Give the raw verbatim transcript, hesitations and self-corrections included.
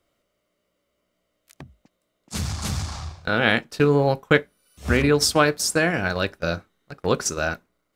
Alright, two little quick radial swipes there. I like the, like the looks of that.